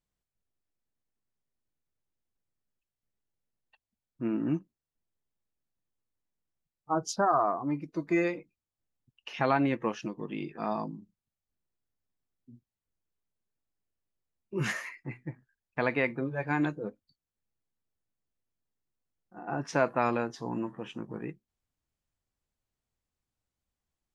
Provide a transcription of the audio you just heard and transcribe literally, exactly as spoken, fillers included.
হুম। আচ্ছা, আমি কি তোকে খেলা নিয়ে প্রশ্ন করি? আম, খেলা কি একদমই দেখা হয় না তো? আচ্ছা, তাহলে হচ্ছে অন্য প্রশ্ন করি।